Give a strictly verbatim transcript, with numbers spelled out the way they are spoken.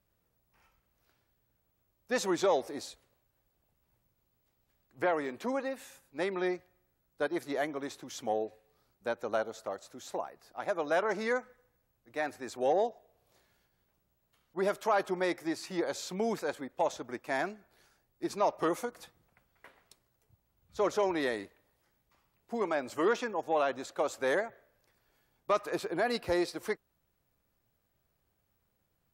This result is very intuitive, namely that if the angle is too small, that the ladder starts to slide. I have a ladder here against this wall. We have tried to make this here as smooth as we possibly can. It's not perfect. So it's only a poor man's version of what I discussed there. But in any case, the friction